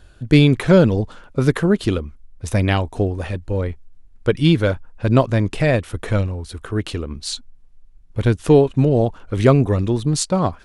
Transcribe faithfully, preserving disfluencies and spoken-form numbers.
being colonel of the curriculum, as they now call the head boy. But Eva had not then cared for colonels of curriculums, but had thought more of young Grundle's moustache.